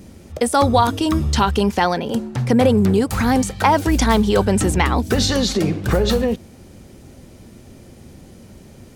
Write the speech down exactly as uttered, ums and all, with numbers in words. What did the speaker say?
is a walking, talking felony, committing new crimes every time he opens his mouth. This is the president.